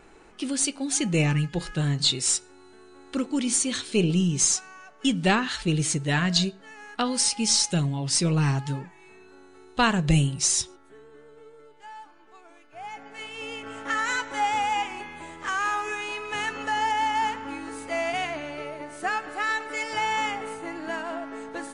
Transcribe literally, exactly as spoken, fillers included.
que você considera importantes. Procure ser feliz e dar felicidade aos que estão ao seu lado. Parabéns!